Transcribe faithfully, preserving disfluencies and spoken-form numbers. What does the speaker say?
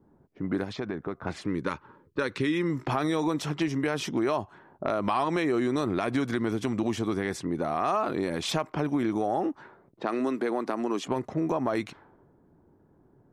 준비를 하셔야 될 것 같습니다. 자, 개인 방역은 철저히 준비하시고요. 아, 마음의 여유는 라디오 들으면서 좀 놓으셔도 되겠습니다. 예, 샵 팔구일공, 장문 백 원, 단문 오십 원, 콩과 마이크.